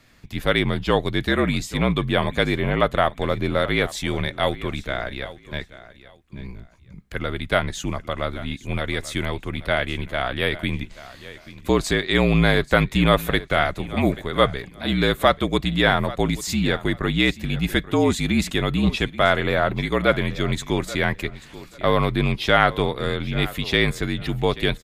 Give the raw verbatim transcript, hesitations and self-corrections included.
Ti faremo il gioco dei terroristi, non dobbiamo cadere nella trappola della reazione autoritaria. Ecco. Per la verità nessuno ha parlato di una reazione autoritaria in Italia e quindi forse è un tantino affrettato. Comunque, vabbè, il Fatto Quotidiano, polizia, quei proiettili difettosi rischiano di inceppare le armi. Ricordate nei giorni scorsi anche avevano denunciato eh, l'inefficienza dei giubbotti